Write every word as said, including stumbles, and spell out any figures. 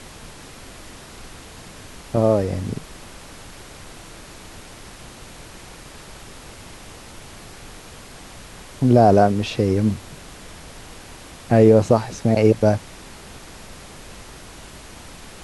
اه يعني. لا لا مش هي. ايوه صح، اسمها ايه بقى؟